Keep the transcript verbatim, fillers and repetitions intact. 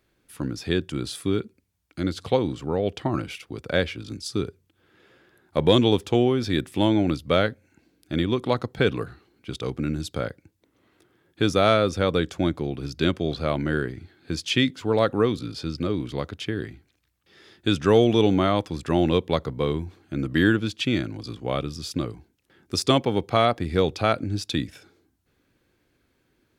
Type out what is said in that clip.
from his head to his foot, and his clothes were all tarnished with ashes and soot. A bundle of toys he had flung on his back, and he looked like a peddler just opening his pack. His eyes, how they twinkled, his dimples, how merry. His cheeks were like roses, his nose like a cherry. His droll little mouth was drawn up like a bow, and the beard of his chin was as white as the snow. The stump of a pipe he held tight in his teeth.